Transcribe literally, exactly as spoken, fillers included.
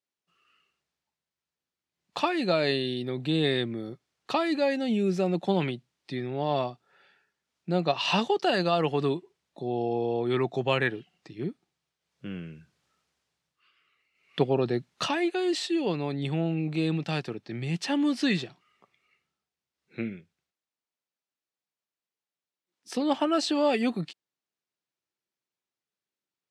海外のゲーム、海外のユーザーの好みっていうのは、なんか歯応えがあるほど、こう、喜ばれるっていう、うん、ところで、海外仕様の日本ゲームタイトルってめちゃむずいじゃん。うん。その話はよく聞